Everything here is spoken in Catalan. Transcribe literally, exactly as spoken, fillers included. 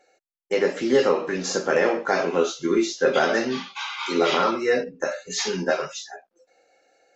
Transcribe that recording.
Era filla del príncep hereu Carles Lluís de Baden i l'Amàlia de Hessen-Darmstadt.